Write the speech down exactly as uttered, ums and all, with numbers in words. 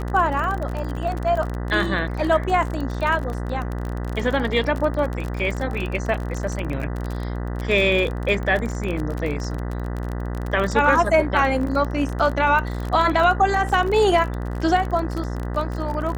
parado el día entero. Ajá. Y los pies hinchados ya. Exactamente, yo te apuesto a ti que esa, esa, esa señora que está diciéndote eso estaba en su trabaja casa sentada en un oficio o, traba, o andaba con las amigas, tú sabes, con, sus, con su grupo